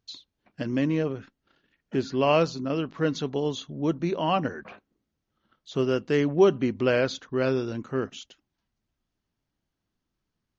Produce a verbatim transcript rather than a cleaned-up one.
and many of his laws and other principles would be honored so that they would be blessed rather than cursed.